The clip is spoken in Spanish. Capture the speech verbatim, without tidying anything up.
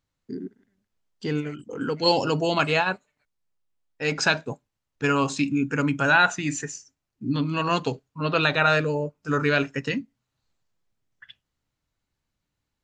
que lo, lo puedo, lo puedo marear, exacto. Pero sí, pero mi patada sí se, no, no lo noto, no noto en la cara de, los de los rivales, ¿cachai?